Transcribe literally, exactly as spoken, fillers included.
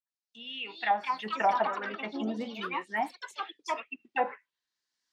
E o prazo de troca dele é quinze dias, né.